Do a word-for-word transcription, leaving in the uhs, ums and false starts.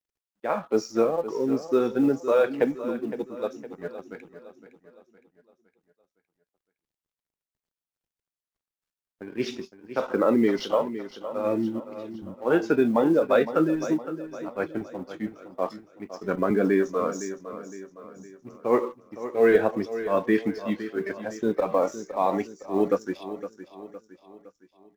Ja, Berserk und äh, Vinland Saga kämpfen um den dritten Platz bei mir tatsächlich. Richtig, ich habe den Anime geschaut. Ähm, ich wollte den Manga weiterlesen, aber ich bin vom Typ einfach nicht so der Manga-Leser. Die Story, die Story hat mich zwar definitiv gefesselt, aber es war nicht so, dass ich